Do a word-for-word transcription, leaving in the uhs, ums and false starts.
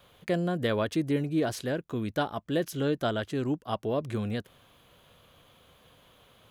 केन्ना देवाची देणगी आसल्यार कविता आपलेच लय तालाचें रूप आपोआप घेवन येता.